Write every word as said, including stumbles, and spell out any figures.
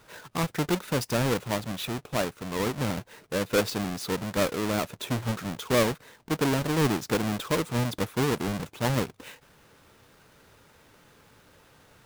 After a big first day of Heisman Shield play from Royal, their first innings saw them go all out for two hundred twelve, with the ladder leaders getting in twelve runs before the end of play.